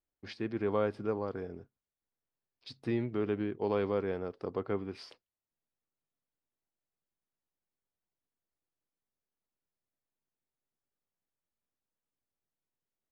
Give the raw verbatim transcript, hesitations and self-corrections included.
İşte bir rivayeti de var yani. Ciddiyim, böyle bir olay var yani, hatta bakabilirsin.